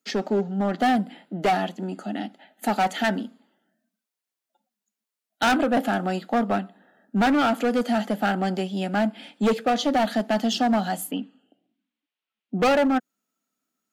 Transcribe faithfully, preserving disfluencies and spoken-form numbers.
شکوه مردن درد می کند. فقط همین. امر بفرمایید قربان. من و افراد تحت فرماندهی من یک بارچه در خدمت شما هستیم. بار ما